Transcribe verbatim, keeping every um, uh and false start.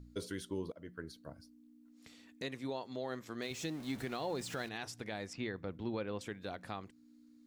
those three schools, I'd be pretty surprised. And if you want more information, you can always try and ask the guys here, but blue white illustrated dot com